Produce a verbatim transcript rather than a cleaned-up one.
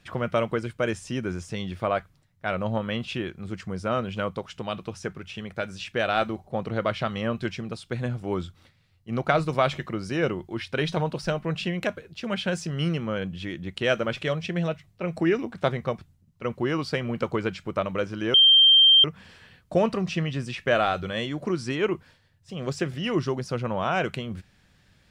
eles comentaram coisas parecidas, assim, de falar... Cara, normalmente, nos últimos anos, né, eu tô acostumado a torcer pro time que tá desesperado contra o rebaixamento e o time tá super nervoso. E no caso do Vasco e Cruzeiro, os três estavam torcendo pra um time que tinha uma chance mínima de, de queda, mas que é um time tranquilo, que tava em campo tranquilo, sem muita coisa a disputar no Brasileiro, contra um time desesperado, né? E o Cruzeiro, assim, você viu o jogo em São Januário, quem